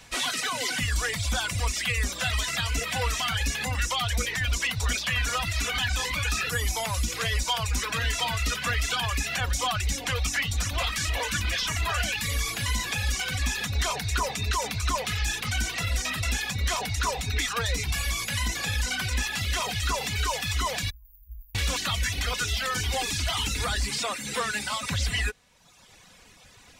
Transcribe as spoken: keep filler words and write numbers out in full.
Let's go! Speed race back once again. Satellite sound will blow your mind. Move your body when you hear the beat. We're gonna speed it up to the maximum limit. Rave on, rave on, we're gonna rave on to break it on. Everybody, feel the beat. Rock the smoke, it's your brain. Go, go, go, go. Go, go, beat rave. Go, go, go, go. Don't stop because the journey won't stop. Rising sun, burning hot, we're speeding.